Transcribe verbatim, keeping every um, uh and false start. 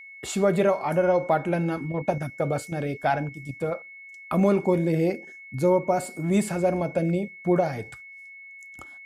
शिवाजीराव आढळराव पाटलांना मोठा धक्का बसणार आहे, कारण की तिथं अमोल कोल्हे हे जवळपास वीस हजार मतांनी पुढे आहेत.